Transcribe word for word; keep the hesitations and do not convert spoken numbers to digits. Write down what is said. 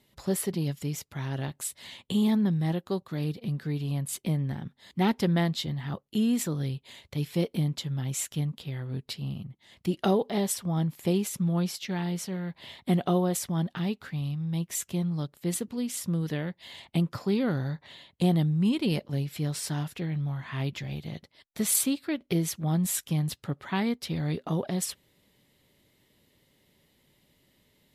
simplicity of these products and the medical grade ingredients in them, not to mention how easily they fit into my skincare routine. The O S one Face Moisturizer and O S one Eye Cream make skin look visibly smoother and clearer and immediately feel softer and more hydrated. The secret is OneSkin's proprietary O S